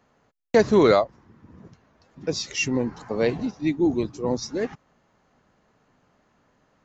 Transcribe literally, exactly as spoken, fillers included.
Akka tura, asekcem n teqbaylit deg Google Translate.